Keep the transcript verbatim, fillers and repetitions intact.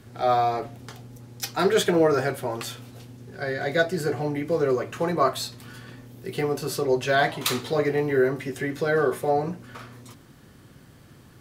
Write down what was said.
Uh, I'm just going to order the headphones. I, I got these at Home Depot. They're like twenty bucks. They came with this little jack. You can plug it into your M P three player or phone.